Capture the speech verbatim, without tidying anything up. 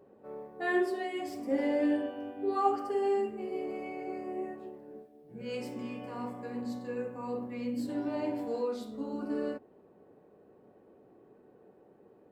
en zweeg stil, lachte Heer. Wees niet afgunstig, al prinsen wij voorspoedig.